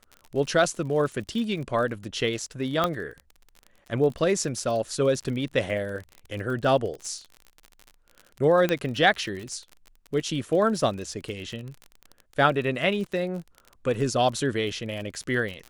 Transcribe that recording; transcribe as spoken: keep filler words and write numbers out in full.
will trust the more fatiguing part of the chase to the younger, and will place himself so as to meet the hare in her doubles. Nor are the conjectures, which he forms on this occasion, founded in anything but his observation and experience.